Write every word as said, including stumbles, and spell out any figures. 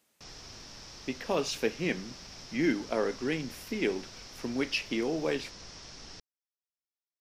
Because for him you are a green field from which he always